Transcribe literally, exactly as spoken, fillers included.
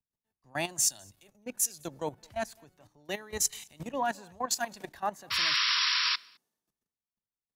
Grandson. It mixes the grotesque with the hilarious and utilizes more scientific concepts than